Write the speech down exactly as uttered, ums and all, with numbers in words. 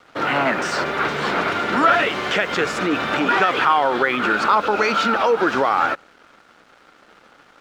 Hands. Ready! Catch a sneak peek of Power Rangers Operation Overdrive.